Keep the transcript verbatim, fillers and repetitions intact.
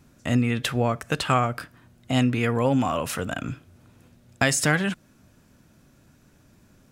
and needed to walk the talk and be a role model for them. I started